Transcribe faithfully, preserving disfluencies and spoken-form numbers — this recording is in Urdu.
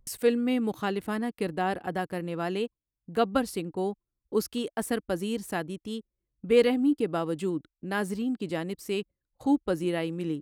اس فلم میں مخالفانہ کردار ادا کرنے والے گبر سنگھ کو اس کی اثر پذیر سادیتی، بے رحمی کے باوجود ناظرین کی جانب سے خوب پذیرائی ملی۔